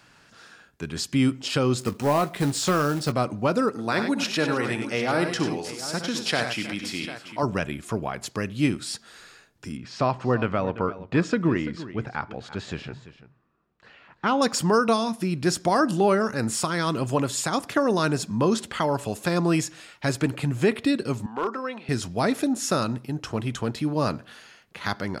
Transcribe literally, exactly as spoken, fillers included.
The dispute shows the broad concerns about whether language-generating A I tools such as ChatGPT are ready for widespread use. The software developer disagrees with Apple's decision. Alex Murdaugh, the disbarred lawyer and scion of one of South Carolina's most powerful families, has been convicted of murdering his wife and son in twenty twenty-one, capping